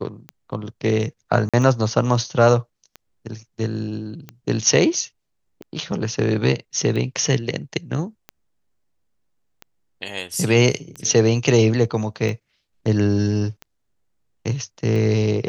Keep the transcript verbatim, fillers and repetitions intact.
con, con lo que al menos nos han mostrado del, del, del seis, híjole, se ve, se ve excelente, ¿no? Eh, Se sí, ve, sí. se ve increíble, como que el, este,